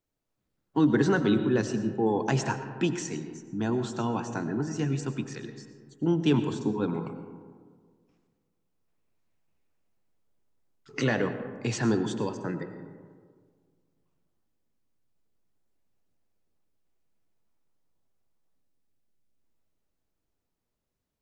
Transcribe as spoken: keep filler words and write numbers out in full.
Uy, pero es una película así tipo. Ahí está, Píxeles. Me ha gustado bastante. No sé si has visto Píxeles. Un tiempo estuvo de moda. Claro, esa me gustó bastante.